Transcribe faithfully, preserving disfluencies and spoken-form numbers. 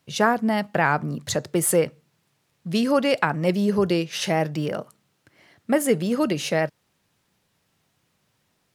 Žádné právní předpisy. Výhody a nevýhody share deal. Mezi výhody share